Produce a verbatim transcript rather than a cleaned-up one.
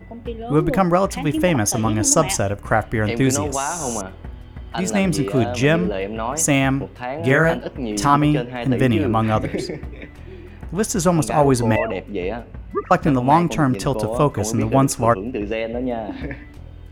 who have become relatively famous among a subset of craft beer enthusiasts. These names include Jim, Sam, Garrett, Tommy, and Vinny, among others. The list is almost always a male, reflecting the long-term tilt of focus in the once large